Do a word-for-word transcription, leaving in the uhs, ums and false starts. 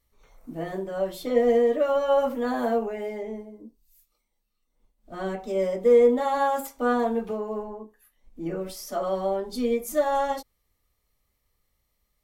będą się równały. A kiedy nas Pan Bóg już sądzić zacznie,